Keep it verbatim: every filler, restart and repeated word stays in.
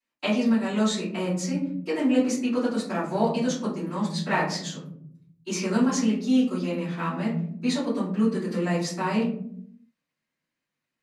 Έχεις μεγαλώσει έτσι και δεν βλέπεις τίποτα το στραβό ή το σκοτεινό στις πράξεις σου. Η σχεδόν βασιλική οικογένεια Χάμερ, πίσω από τον πλούτο και το lifestyle,